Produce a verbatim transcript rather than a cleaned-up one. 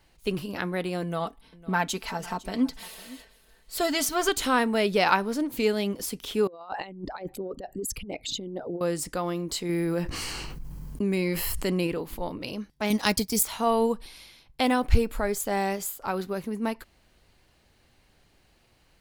thinking I'm ready or not, magic has happened. So this was a time where, yeah, I wasn't feeling secure, and I thought that this connection was going to move the needle for me. And I did this whole N L P process. I was working with my